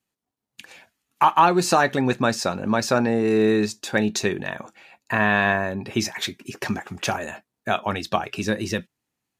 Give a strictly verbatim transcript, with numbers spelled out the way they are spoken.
I, I was cycling with my son, and my son is twenty-two now, and he's actually he's come back from China uh, on his bike. He's a he's a